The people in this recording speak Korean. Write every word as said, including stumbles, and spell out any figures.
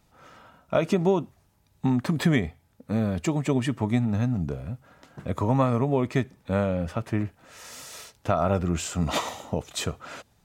아, 이렇게 뭐, 음, 틈틈이, 예, 조금 조금씩 보긴 했는데, 예, 그것만으로 뭐 이렇게, 예, 사투리를 다 알아들을 수는 없죠.